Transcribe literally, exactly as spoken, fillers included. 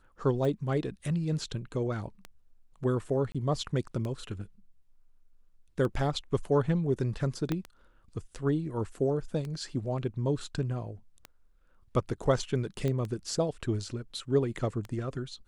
her light might at any instant go out, wherefore he must make the most of it. There passed before him with intensity the three or four things he wanted most to know, but the question that came of itself to his lips really covered the others.